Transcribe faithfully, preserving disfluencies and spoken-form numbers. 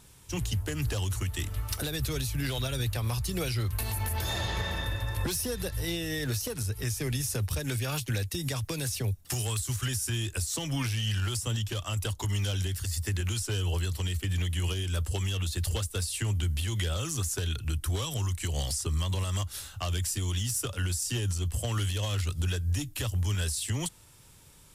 qui peinent à recruter. La météo à l'issue du journal avec un mardi nuageux. Le C I E D et le C I E D S et Seolis prennent le virage de la décarbonation. Pour souffler ses cent bougies, le syndicat intercommunal d'électricité des Deux-Sèvres vient en effet d'inaugurer la première de ces trois stations de biogaz, celle de Thouars en l'occurrence. Main dans la main avec Seolis, le C I E D S prend le virage de la décarbonation.